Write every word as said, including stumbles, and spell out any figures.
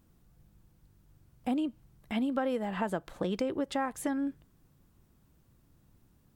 any anybody that has a play date with Jackson